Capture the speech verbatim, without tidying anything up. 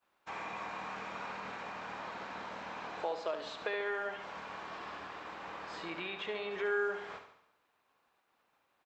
Full size spare, C D changer,